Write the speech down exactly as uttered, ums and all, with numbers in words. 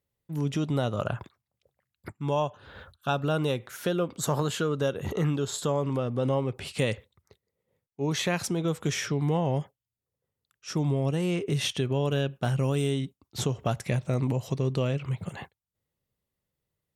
وجود نداره. ما قبلا یک فیلم ساخته شده در هندوستان و به نام پیکی. او شخص میگفت که شما شماره اشتباه برای صحبت کردن با خدا دایر میکنین.